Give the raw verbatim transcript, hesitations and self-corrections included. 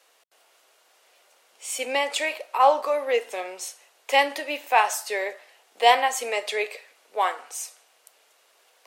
Symmetric algorithms tend to be faster than asymmetric ones.